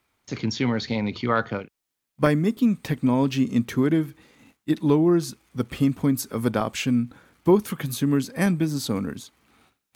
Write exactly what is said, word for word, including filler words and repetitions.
to consumers scanning the Q R code. By making technology intuitive, it lowers the pain points of adoption, both for consumers and business owners.